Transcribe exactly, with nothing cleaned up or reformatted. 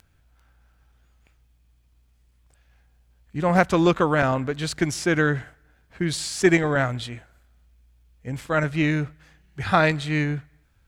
You don't have to look around, but just consider who's sitting around you, in front of you, behind you,